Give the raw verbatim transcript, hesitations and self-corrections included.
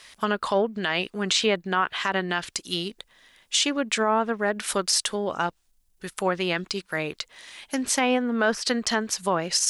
On a cold night, when she had not had enough to eat, she would draw the red footstool up before the empty grate, and say in the most intense voice,